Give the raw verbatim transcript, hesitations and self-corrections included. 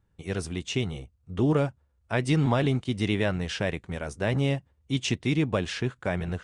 и развлечений, дура, один маленький деревянный шарик мироздания и четыре больших каменных